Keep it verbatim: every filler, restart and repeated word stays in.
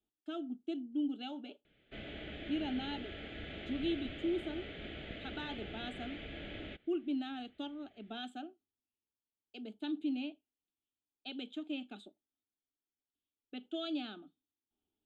kawgu teddungu rewɓe ɓiranaaɓe jogiiɓe cuusal haɓaade baasal hulɓinaare torla e baasal eɓe tampine eɓe coke kaso ɓe tooñaama